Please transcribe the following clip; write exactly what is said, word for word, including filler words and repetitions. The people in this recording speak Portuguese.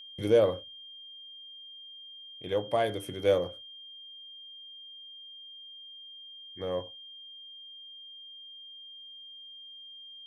Filho dela? Ele é o pai do filho dela? Não.